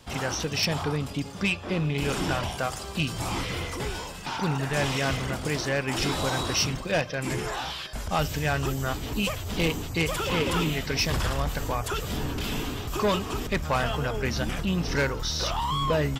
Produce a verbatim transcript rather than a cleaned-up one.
da settecentoventi p e mille ottanta i. Alcuni modelli hanno una presa R J quarantacinque Ethernet, altri hanno una I E E E milletrecentonovantaquattro con e poi anche una presa infrarossi. Bel